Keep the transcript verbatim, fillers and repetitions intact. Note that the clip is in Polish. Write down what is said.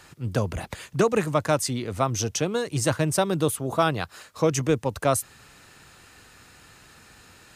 dobre. Dobrych wakacji Wam życzymy i zachęcamy do słuchania choćby podcast